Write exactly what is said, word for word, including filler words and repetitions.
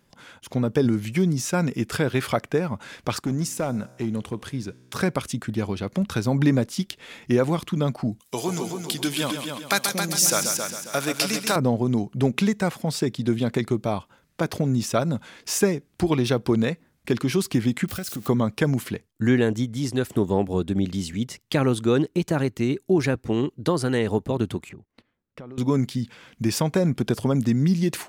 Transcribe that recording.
Ce qu'on appelle le vieux Nissan est très réfractaire parce que Nissan est une entreprise très particulière au Japon, très emblématique, et avoir tout d'un coup Renault, Renault qui devient patron de Nissan, avec l'État dans Renault, donc l'État français qui devient quelque part patron de Nissan, c'est pour les Japonais quelque chose qui est vécu presque comme un camouflet. Le lundi dix-neuf novembre deux mille dix-huit, Carlos Ghosn est arrêté au Japon dans un aéroport de Tokyo. Carlos Ghosn qui, des centaines, peut-être même des milliers de fois,